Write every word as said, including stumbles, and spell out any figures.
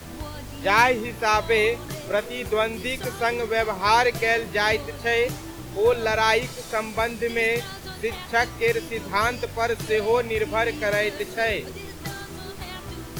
जाहि हिसाबे प्रतिद्वंदीक संग व्यवहार कयल जाइत छै ओ लड़ाईक संबंधमे शिक्षक केर सिद्धांत पर सेहो निर्भर करैत छै।